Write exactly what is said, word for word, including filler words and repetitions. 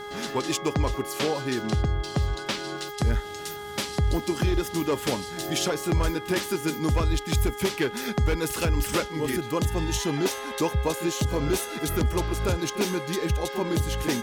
wollte ich noch mal kurz vorheben. Ja. Und du redest nur davon, wie scheiße meine Texte sind, nur weil ich dich zerficke, wenn es rein ums Rappen geht. Was ihr sonst von nicht vermisst, doch was ich vermiss, ist der Flow plus deine Stimme, die echt opfermäßig klingt.